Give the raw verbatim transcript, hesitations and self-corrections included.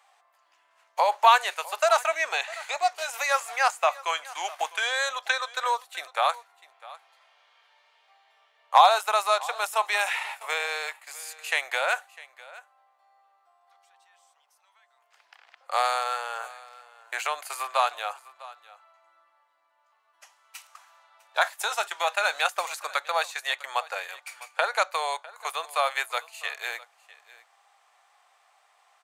O panie, to co teraz robimy? Chyba to jest wyjazd z miasta w końcu, po tylu, tylu, tylu odcinkach. Ale zaraz zobaczymy sobie w księgę. Eee, bieżące zadania. Jak chcę zostać obywatelem miasta, muszę skontaktować się z niejakim Matejem. Helga to chodząca wiedza księ...